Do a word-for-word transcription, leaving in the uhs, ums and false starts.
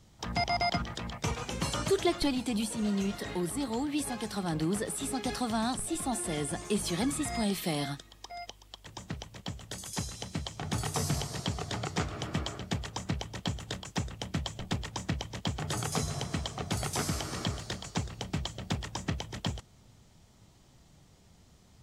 Toute l'actualité du six minutes au zéro huit cent quatre-vingt-douze six cent quatre-vingt-un six cent seize et sur m six point f r.